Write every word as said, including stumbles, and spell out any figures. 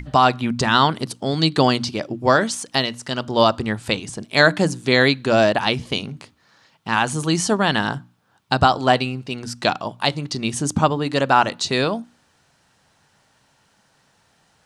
bog you down. It's only going to get worse, and it's going to blow up in your face. And Erika's very good, I think, as is Lisa Rinna, about letting things go. I think Denise is probably good about it too.